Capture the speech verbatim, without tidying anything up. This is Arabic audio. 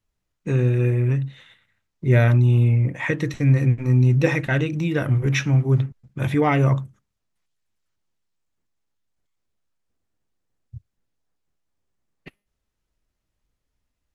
آه يعني حتة إن إن إن يضحك عليك دي لا، ما بقتش موجودة، بقى في وعي أكتر.